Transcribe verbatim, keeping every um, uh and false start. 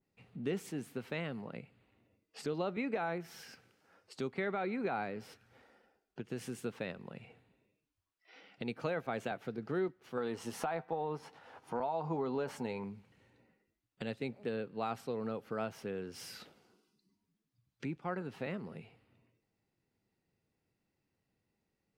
This is the family. Still love you guys. Still care about you guys. But this is the family. And he clarifies that for the group, for his disciples, for all who were listening. And I think the last little note for us is, be part of the family.